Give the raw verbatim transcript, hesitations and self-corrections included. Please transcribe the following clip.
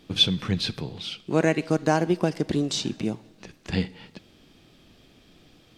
of some principles. Vorrei ricordarvi qualche principio. They,